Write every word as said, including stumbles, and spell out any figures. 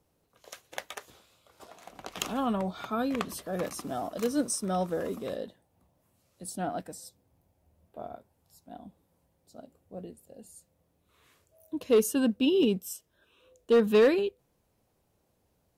I don't know how you would describe that smell. It doesn't smell very good. It's not like a spot smell. It's like, what is this? Okay, so the beads, they're very